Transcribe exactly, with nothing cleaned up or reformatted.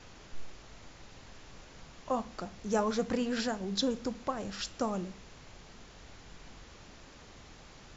okko я уже приезжал джой тупая что ли